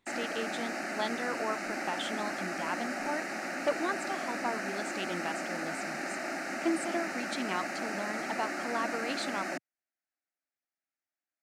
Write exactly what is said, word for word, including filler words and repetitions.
estate agent, lender, or professional in Davenport that wants to help our real estate investor listeners. Consider reaching out to learn about collaboration opportunities.